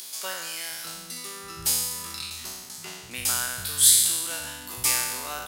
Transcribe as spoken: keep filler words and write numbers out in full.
compañía. Mi mano en tu cintura, copiando a